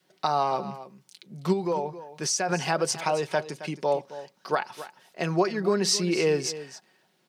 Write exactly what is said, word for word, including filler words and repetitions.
um, Google the Seven Habits of Highly Effective People graph. And what you're going to see is